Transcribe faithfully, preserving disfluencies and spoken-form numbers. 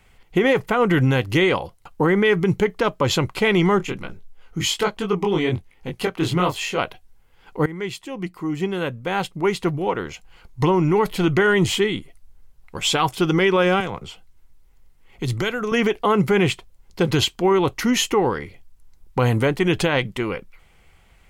He may have foundered in that gale, or he may have been picked up by some canny merchantman, who stuck to the bullion and kept his mouth shut, or he may still be cruising in that vast waste of waters, blown north to the Bering Sea, or south to the Malay Islands. It's better to leave it unfinished than to spoil a true story by inventing a tag to it.